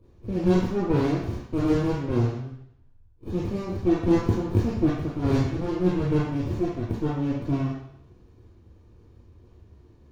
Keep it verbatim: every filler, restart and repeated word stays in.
Eventually, the woman moans. She seems to keep some secrets away, and I never know these secrets from you two.